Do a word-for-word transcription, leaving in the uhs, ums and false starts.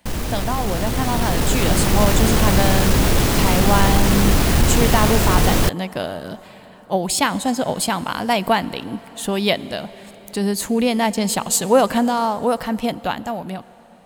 等到我在看到他的剧的时候，就是他跟台湾去大陆发展的那个偶像，算是偶像吧，赖冠霖所演的，就是《初恋那件小事》。我有看到，我有看片段，但我没有